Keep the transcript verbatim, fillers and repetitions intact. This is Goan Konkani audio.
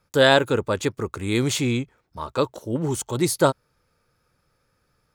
तयार करपाचे प्रक्रियेविशीं म्हाका खूब हुस्को दिसता.